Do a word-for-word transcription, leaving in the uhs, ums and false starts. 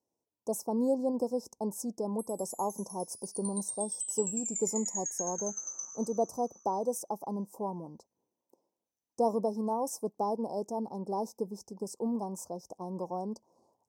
Das Familiengericht entzieht der Mutter das Aufenthaltsbestimmungsrecht sowie die Gesundheitssorge und überträgt beides auf einen Vormund. Darüber hinaus wird beiden Eltern ein gleichgewichtiges Umgangsrecht eingeräumt,